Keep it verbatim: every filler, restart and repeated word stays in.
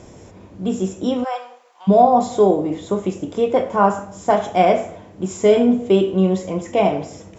This is even more so with sophisticated tasks such as discerning fake news and scams.